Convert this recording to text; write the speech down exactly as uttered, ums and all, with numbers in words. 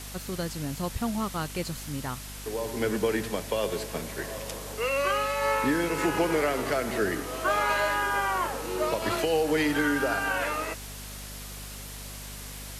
쏟아지면서 평화가 깨졌습니다. Welcome everybody to my father's country. Beautiful Bummerang country. But before we do that,